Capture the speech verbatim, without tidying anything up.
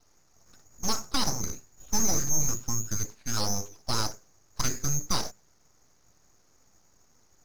Más tarde, solo hay uno en selección para presentar.